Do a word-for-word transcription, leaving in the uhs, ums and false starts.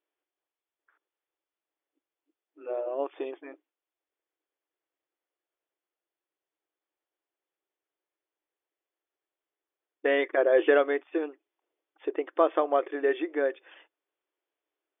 Não, sim, sim. Tem, cara. Geralmente você, você tem que passar uma trilha gigante.